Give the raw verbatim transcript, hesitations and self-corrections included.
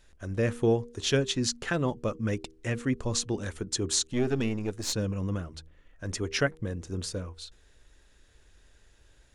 and therefore the churches cannot but make every possible effort to obscure the meaning of the Sermon on the Mount and to attract men to themselves.